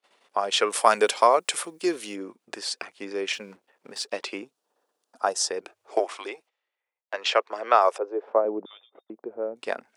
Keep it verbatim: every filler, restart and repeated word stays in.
I shall find it hard to forgive you this accusation, Miss Etty, I said haughtily, and shut my mouth as if I would speak to her again.